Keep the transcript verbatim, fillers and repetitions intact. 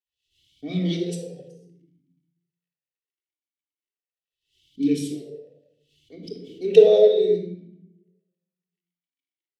مين يعيد اسمه؟ لسه انت انت اللي